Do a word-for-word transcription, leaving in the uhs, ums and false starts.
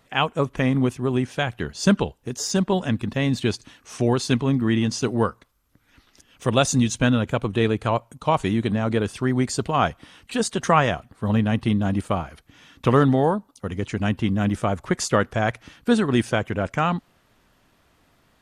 Out of Pain with Relief Factor. Simple. It's simple and contains just four simple ingredients that work. For less than you'd spend on a cup of daily co- coffee, you can now get a three-week supply just to try out for only nineteen ninety-five dollars. To learn more or to get your nineteen ninety-five Quick Start Pack, visit relief factor dot com.